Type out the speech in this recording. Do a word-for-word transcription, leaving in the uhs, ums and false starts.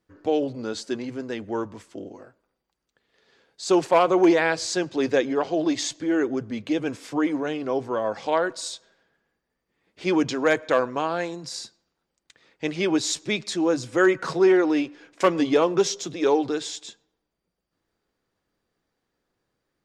boldness than even they were before. So, Father, we ask simply that your Holy Spirit would be given free rein over our hearts. He would direct our minds, and He would speak to us very clearly from the youngest to the oldest.